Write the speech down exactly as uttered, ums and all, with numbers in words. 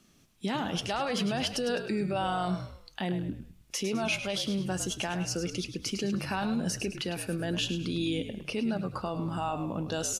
Ja, ich glaube, ich möchte über ein Thema sprechen, was ich gar nicht so richtig betiteln kann. Es gibt ja für Menschen, die Kinder bekommen haben und das